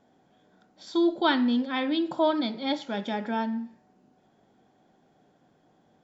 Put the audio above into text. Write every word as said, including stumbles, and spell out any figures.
Su Guaning Irene Khong and S Rajendran